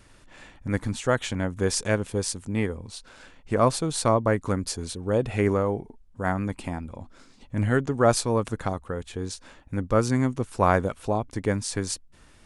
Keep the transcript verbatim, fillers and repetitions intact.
In the construction of this edifice of needles, he also saw by glimpses a red halo round the candle, and heard the rustle of the cockroaches and the buzzing of the fly that flopped against his